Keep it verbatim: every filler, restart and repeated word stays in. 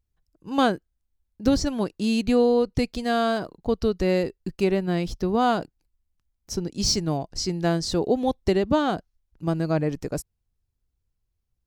まあどうしても医療的なことで受けれない人はその医師の診断書を持ってれば免れるというか、